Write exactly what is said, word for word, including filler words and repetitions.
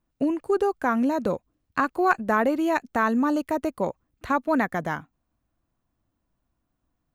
ᱩᱱᱠᱩ ᱫᱚ ᱠᱟᱝᱞᱟ ᱫᱚ ᱟᱠᱚᱣᱟᱜ ᱫᱟᱲᱮ ᱨᱮᱭᱟᱜ ᱛᱟᱞᱢᱟ ᱞᱮᱠᱟᱛᱮ ᱠᱚ ᱛᱷᱟᱯᱚᱱ ᱟᱠᱟᱫᱟ ᱾